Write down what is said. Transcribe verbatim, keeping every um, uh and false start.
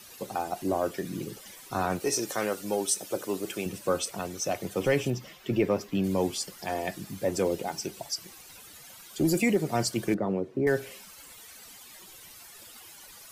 uh, larger yield. And this is kind of most applicable between the first and the second filtrations to give us the most uh, benzoic acid possible. So there's a few different acids you could have gone with here.